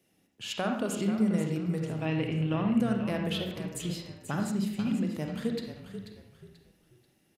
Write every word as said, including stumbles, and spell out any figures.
stammt aus Indien, er lebt mittlerweile in London, er beschäftigt sich wahnsinnig viel mit der Brit.